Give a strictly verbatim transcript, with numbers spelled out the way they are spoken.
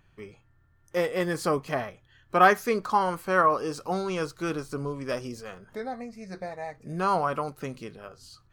and, and it's okay. But I think Colin Farrell is only as good as the movie that he's in. Then that means he's a bad actor. No, I don't think it does.